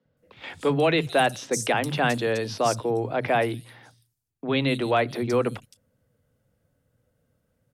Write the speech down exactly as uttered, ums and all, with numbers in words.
But what if that's the game changer? It's like, well, okay, we need to wait till you're deployed.